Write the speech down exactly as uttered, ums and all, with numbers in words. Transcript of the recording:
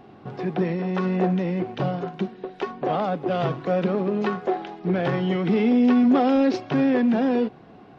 देने का वादा करो, मैं यूं ही मस्त न